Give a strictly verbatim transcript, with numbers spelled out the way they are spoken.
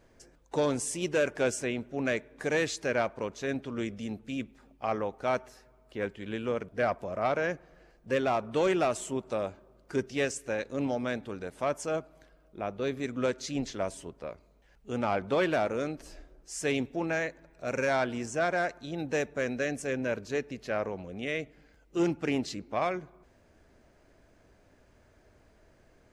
Consider că se impune creșterea procentului din P I B alocat cheltuielilor de apărare de la doi la sută, cât este în momentul de față, la doi virgulă cinci la sută. În al doilea rând, se impune realizarea independenței energetice a României, în principal